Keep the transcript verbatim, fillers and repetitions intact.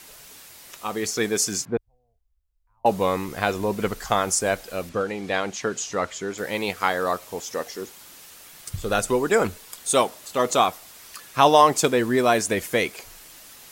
Obviously, this is this album has a little bit of a concept of burning down church structures or any hierarchical structures. So that's what we're doing. So, starts off. How long till they realize they fake?